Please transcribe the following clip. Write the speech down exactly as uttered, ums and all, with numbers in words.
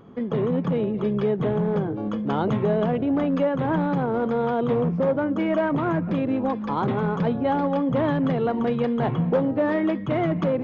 கைதிங்கதான் நாங்க அடிமைங்கதான் நாளும் சுதந்திரமா திரிவோம். ஆனா ஐயா உங்க நிலைமை என்ன உங்களுக்கு தெரியும்?